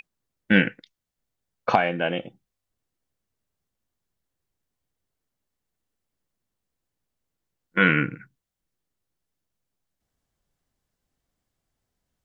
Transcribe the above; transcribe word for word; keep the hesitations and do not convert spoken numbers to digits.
うん。火炎だね。うん。